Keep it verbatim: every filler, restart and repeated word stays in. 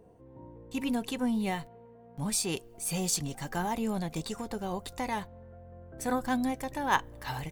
日々の気分や、もし生死に関わるような出来事が起きたら、その考え方は変わる